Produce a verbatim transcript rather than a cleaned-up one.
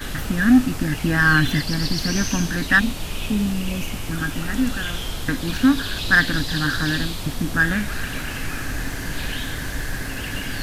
y que hacía, se hacía necesario completar un sistema maquinario y cada recurso para que los trabajadores municipales